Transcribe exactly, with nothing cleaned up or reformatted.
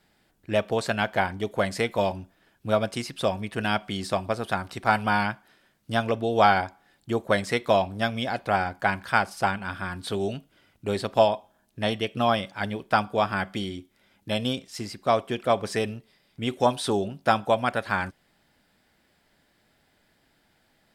และโภชนาการอยู่แขวงเซกองเมื่อวันที่สิบสองมิถุนายนปีสองพันสิบสามที่ผ่านมายังระบุว่าอยู่แขวงเซกองยังมีอัตราการขาดสารอาหารสูงโดยเฉพาะในเด็กน้อยอายุต่ำกว่าห้าปีในนี้ สี่สิบเก้าจุดเก้าเปอร์เซ็นต์ มีความสูงต่ำกว่ามาตรฐาน